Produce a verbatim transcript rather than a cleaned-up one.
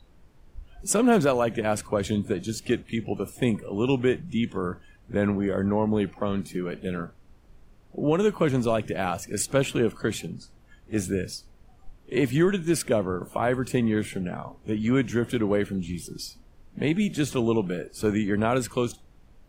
Sometimes I like to ask questions that just get people to think a little bit deeper than we are normally prone to at dinner. One of the questions I like to ask, especially of Christians, is this. If you were to discover five or ten years from now that you had drifted away from Jesus, maybe just a little bit so that you're not as close